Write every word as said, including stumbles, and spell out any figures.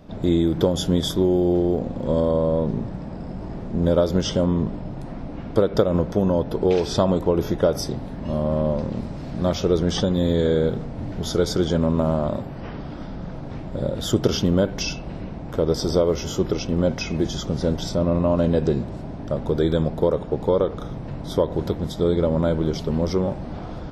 I u tom smislu uh, ne razmišljam pretarano puno o, o samoj kvalifikaciji. Uh, naše razmišljanje je usredsređeno na uh, sutrašnji meč. Kada se završi sutrašnji meč, bit će skoncentrisano na onaj nedeljni. Tako da idemo korak po korak, svaku utakmicu da odigramo najbolje što možemo.